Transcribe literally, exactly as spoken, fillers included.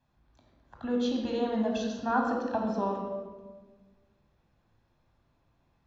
включи беременна в шестнадцать обзор